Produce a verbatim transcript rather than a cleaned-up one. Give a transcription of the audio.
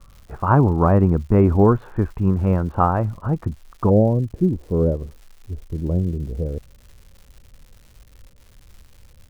If I were riding a bay horse fifteen hands high, I could go on too forever, whispered Langdon to Harry.